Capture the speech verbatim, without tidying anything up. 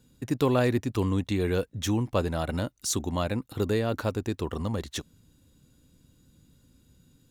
ആയിരത്തി തൊള്ളായിരത്തി തൊണ്ണൂറ്റിയേഴ് ജൂൺ പതിനാറിന് സുകുമാരൻ ഹൃദയാഘാതത്തെ തുടർന്ന് മരിച്ചു.